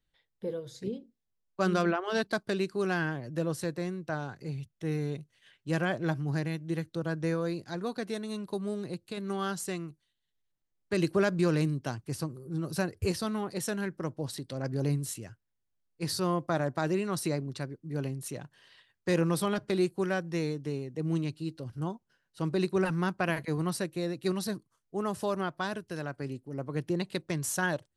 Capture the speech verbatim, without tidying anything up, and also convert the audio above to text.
Pero sí, Cuando mm, hablamos de estas películas de los setenta, este, y ahora las mujeres directoras de hoy, algo que tienen en común es que no hacen películas violentas, que son, no, o sea, eso no, ese no es el propósito, la violencia. Eso para El Padrino sí hay mucha vi- violencia, pero no son las películas de, de, de muñequitos, ¿no? Son películas más para que uno se quede, que uno se, uno forma parte de la película, porque tienes que pensar